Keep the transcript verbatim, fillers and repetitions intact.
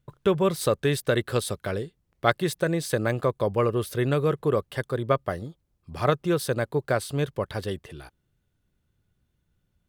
October ସତେଇଶ ତାରିଖ ସକାଳେ ପାକିସ୍ତାନୀ ସେନାଙ୍କ କବଳରୁ ଶ୍ରୀନଗରକୁ ରକ୍ଷା କରିବା ପାଇଁ ଭାରତୀୟ ସେନାକୁ କାଶ୍ମୀର ପଠାଯାଇଥିଲା ।